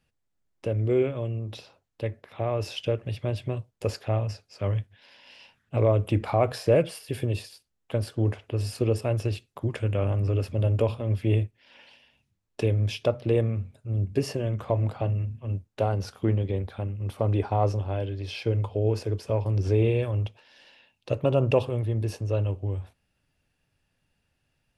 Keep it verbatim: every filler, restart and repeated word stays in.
Der Müll und der Chaos stört mich manchmal. Das Chaos, sorry. Aber die Parks selbst, die finde ich ganz gut. Das ist so das einzig Gute daran, so dass man dann doch irgendwie dem Stadtleben ein bisschen entkommen kann und da ins Grüne gehen kann. Und vor allem die Hasenheide, die ist schön groß, da gibt es auch einen See und da hat man dann doch irgendwie ein bisschen seine Ruhe.